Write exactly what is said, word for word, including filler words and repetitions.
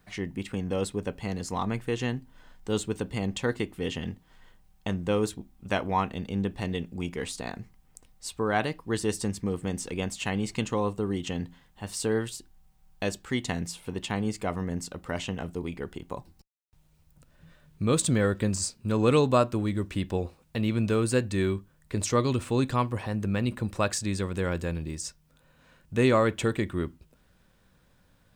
between those with a pan-Islamic vision, those with a pan-Turkic vision, and those that want an independent Uyghurstan. Sporadic resistance movements against Chinese control of the region have served as pretense for the Chinese government's oppression of the Uyghur people. Most Americans know little about the Uyghur people, and even those that do can struggle to fully comprehend the many complexities of their identities. They are a Turkic group.